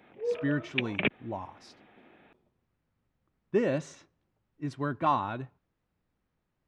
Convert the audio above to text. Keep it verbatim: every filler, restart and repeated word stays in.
spiritually lost. This is where God